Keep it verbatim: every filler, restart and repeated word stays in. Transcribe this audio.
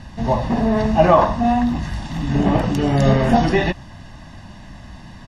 Bon. Alors, le, le, je vais...